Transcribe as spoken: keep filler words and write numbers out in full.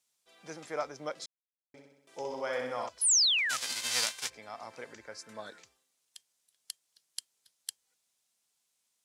It doesn't feel like there's much all the way and not. I don't think you can hear that clicking. I'll, I'll put it really close to the mic.